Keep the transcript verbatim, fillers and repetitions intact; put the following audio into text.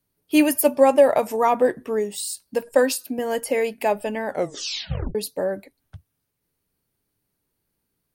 He was the brother of Robert Bruce, the first military governor of Shrewsbury.